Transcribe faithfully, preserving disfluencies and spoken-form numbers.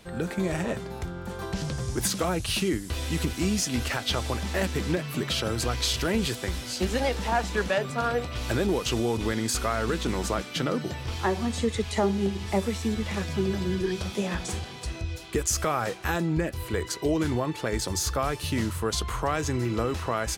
looking ahead. With Sky Q, you can easily catch up on epic Netflix shows like Stranger Things. Isn't it past your bedtime? And then watch award-winning Sky originals like Chernobyl. I want you to tell me everything that happened on the night of the accident. Get Sky and Netflix all in one place on Sky Q for a surprisingly low price